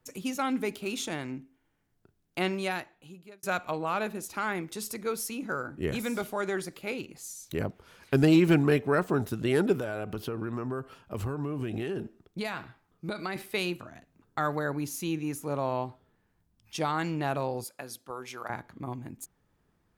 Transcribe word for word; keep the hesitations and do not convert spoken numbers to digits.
He's on vacation, and yet he gives up a lot of his time just to go see her, yes. even before there's a case. Yep. And they even make reference at the end of that episode, remember, of her moving in. Yeah. But my favorite are where we see these little John Nettles as Bergerac moments.